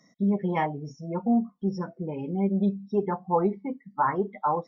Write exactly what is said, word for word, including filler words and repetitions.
Die Realisierung dieser Pläne liegt jedoch häufig weit außerhalb